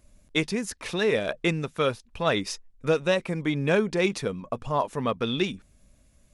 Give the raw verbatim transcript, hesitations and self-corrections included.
It is clear, in the first place, that there can be no datum apart from a belief.